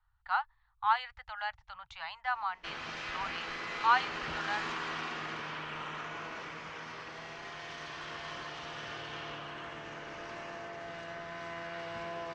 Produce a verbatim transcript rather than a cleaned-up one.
ஆயிரத்தி தொள்ளாயிரத்தி தொண்ணூற்றி ஐந்தாம் ஆண்டில் ரோரி ஆயிரத்தி தொள்ளாயிரத்தி